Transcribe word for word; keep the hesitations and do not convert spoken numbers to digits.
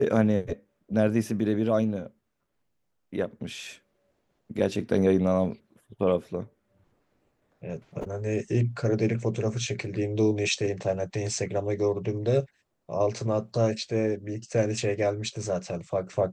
E, hani neredeyse birebir aynı yapmış. Gerçekten yayınlanan fotoğrafla. Evet, ben hani ilk kara delik fotoğrafı çekildiğinde onu işte internette, Instagram'da gördüğümde altına hatta işte bir iki tane şey gelmişti zaten. Farklı farklı